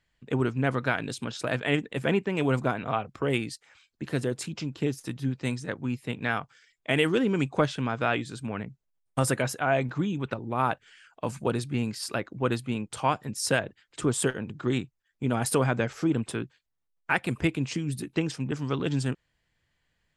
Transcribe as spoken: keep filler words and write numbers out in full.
it would have never gotten this much slack. If, if anything, it would have gotten a lot of praise because they're teaching kids to do things that we think now. And it really made me question my values this morning. I was like, I, I agree with a lot of what is being like what is being taught and said to a certain degree. You know, I still have that freedom to, I can pick and choose things from different religions and